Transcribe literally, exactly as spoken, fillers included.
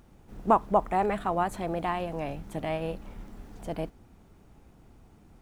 บอกบอกได้ไหมคะว่าใช้ไม่ได้ยังไงจะได้จะได้